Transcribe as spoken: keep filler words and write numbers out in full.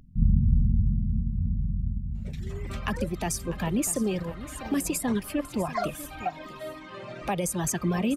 Aktivitas vulkanis Semeru masih sangat fluktuatif. Pada Selasa kemarin,